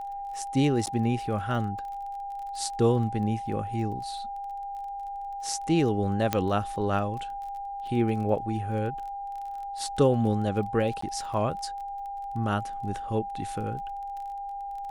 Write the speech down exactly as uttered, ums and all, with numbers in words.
Steel is beneath your hand, stone beneath your heels. Steel will never laugh aloud, hearing what we heard. Stone will never break its heart, mad with hope deferred.